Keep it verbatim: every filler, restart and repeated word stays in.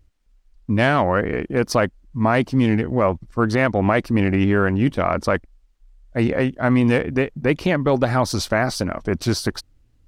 now it's like my community, well, for example, my community here in Utah, it's like, I, I, I mean, they, they, they can't build the houses fast enough. It's just